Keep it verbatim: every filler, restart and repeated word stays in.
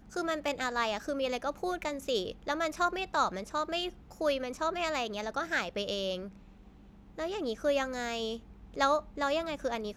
คือมันเป็นอะไรอะคือมีอะไรก็พูดกันสิแล้วมันชอบไม่ตอบมันชอบไม่คุยมันชอบไม่อะไรอย่างเงี้ยแล้วก็หายไปเองแล้วอย่างนี้คือยังไงแล้วแล้วยังไงคืออันนี้